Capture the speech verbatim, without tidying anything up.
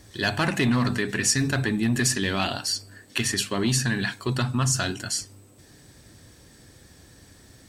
La parte norte presenta pendientes elevadas, que se suavizan en las cotas más altas.